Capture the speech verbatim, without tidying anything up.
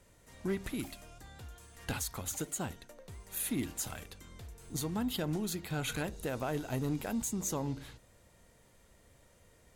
Repeat. Das kostet Zeit. Viel Zeit. So mancher Musiker schreibt derweil einen ganzen Song